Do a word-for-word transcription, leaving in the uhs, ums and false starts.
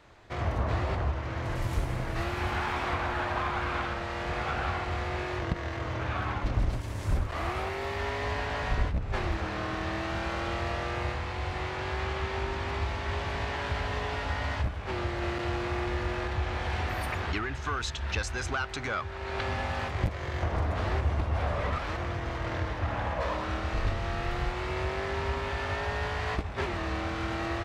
You're in first, just this lap to go.